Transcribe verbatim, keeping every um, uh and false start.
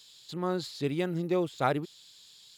منٛز سیرین ہٕنٛدٮ۪و ساروِی